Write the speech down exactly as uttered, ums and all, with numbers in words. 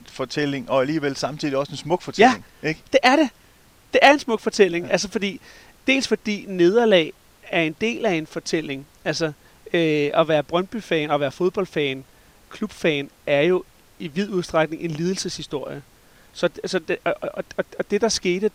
fortælling, og alligevel samtidig også en smuk fortælling. Ja, ikke? Det er det. Det er en smuk fortælling. Ja. Altså fordi, dels fordi nederlag er en del af en fortælling. Altså øh, at være Brøndby-fan, at være fodboldfan, klubfan, er jo i vid udstrækning en lidelseshistorie. Så, så det, og, og, og det, der skete